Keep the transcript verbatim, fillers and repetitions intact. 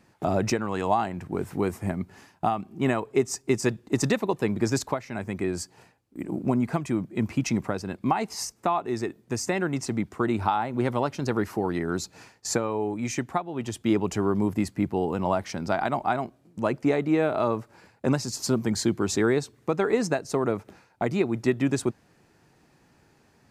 uh, generally aligned with with him. Um, you know, it's it's a it's a difficult thing because this question, I think, is when you come to impeaching a president, my thought is that the standard needs to be pretty high. We have elections every four years, so you should probably just be able to remove these people in elections. I, I don't I don't like the idea of, unless it's something super serious, but there is that sort of idea. We did do this with